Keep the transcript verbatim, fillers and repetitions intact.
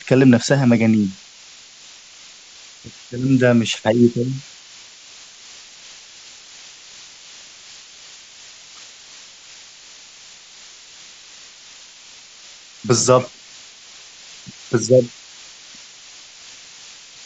بتكلم نفسها مجانين. الكلام ده مش حقيقي طبعا. بالظبط. بالظبط.